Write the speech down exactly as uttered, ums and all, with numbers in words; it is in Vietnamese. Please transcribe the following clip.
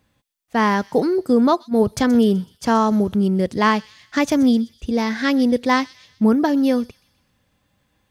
Và cũng cứ mốc một trăm nghìn cho một nghìn lượt like, hai trăm nghìn thì là hai nghìn lượt like, muốn bao nhiêu thì